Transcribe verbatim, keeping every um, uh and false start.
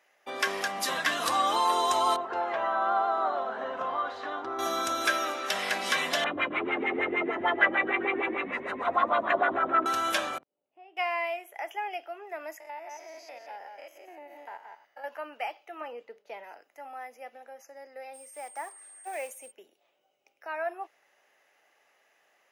Hey guys, Assalamualaikum, Namaskar, welcome back to my YouTube channel. So মই আজি আপোনালোকৰ ওচৰত লৈ আহিছো এটা ৰেচিপি কাৰণ মোক